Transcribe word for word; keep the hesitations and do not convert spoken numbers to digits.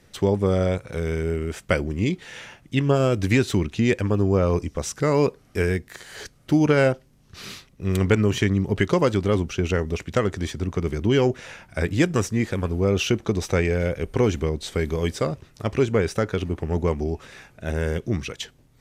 słowe w pełni i ma dwie córki, Emmanuelle i Pascal, które będą się nim opiekować, od razu przyjeżdżają do szpitala, kiedy się tylko dowiadują. Jedna z nich, Emmanuelle, szybko dostaje prośbę od swojego ojca, a prośba jest taka, żeby pomogła mu umrzeć.